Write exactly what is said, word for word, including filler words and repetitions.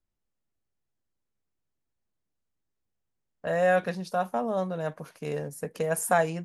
É o que a gente estava falando, né? Porque você quer sair